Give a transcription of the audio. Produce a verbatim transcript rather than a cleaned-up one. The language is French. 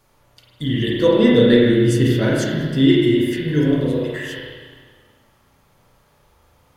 Il est orné d'un aigle bicéphale sculpté et figurant dans un écusson.